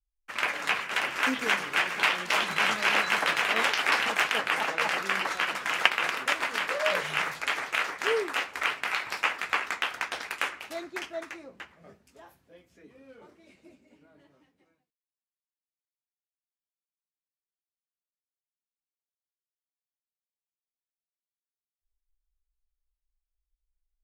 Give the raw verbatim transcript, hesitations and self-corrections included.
Thank you. Thank you, thank you. Yeah. Thanks, you. Okay.